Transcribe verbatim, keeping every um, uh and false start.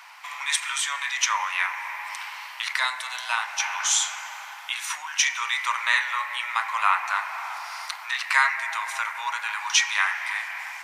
Un'esplosione di gioia, il canto dell'Angelus, il fulgido ritornello Immacolata, nel candido fervore delle voci bianche,